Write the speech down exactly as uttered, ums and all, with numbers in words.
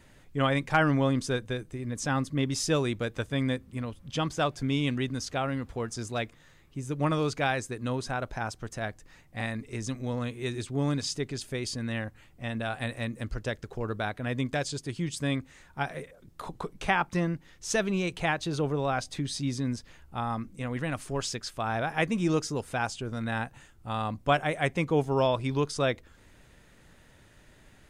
you know, I think Kyren Williams, that the, the, and it sounds maybe silly, but the thing that, you know, jumps out to me in reading the scouting reports is like, he's the, one of those guys that knows how to pass protect and isn't willing is willing to stick his face in there and uh, and, and and protect the quarterback. And I think that's just a huge thing. I, c- c- captain, seventy-eight catches over the last two seasons. Um, you know, we ran a four six five. I, I think he looks a little faster than that. Um, but I, I think overall he looks like